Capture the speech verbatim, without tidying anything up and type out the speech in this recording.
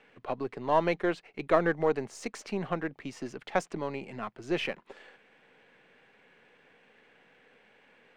Republican lawmakers, it garnered more than sixteen hundred pieces of testimony in opposition.